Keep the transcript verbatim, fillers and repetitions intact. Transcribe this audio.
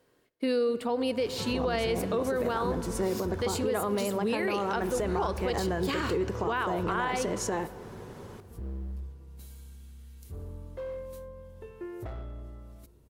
who told me that she was overwhelmed, that she was you know what I mean? Like, weary I know I'm of the world, which, and then yeah, do the clock wow, thing, and I, that's it, so.